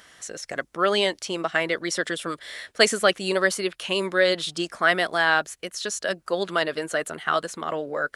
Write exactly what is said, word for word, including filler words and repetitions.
It's got a brilliant team behind it, researchers from places like the University of Cambridge, D Climate Labs. It's just a goldmine of insights on how this model works.